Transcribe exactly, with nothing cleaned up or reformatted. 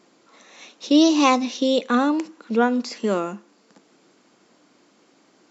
He had his arm round her.